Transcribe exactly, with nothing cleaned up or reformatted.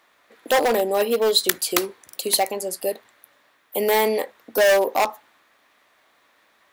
don't want to annoy people, just do two. Two seconds is good. And then go up